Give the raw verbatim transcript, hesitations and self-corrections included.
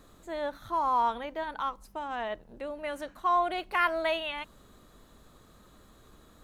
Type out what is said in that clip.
ซื้อของได้เดินออกซฟอร์ดดูมิวสิคอลด้วยกันอะไรเงี้ย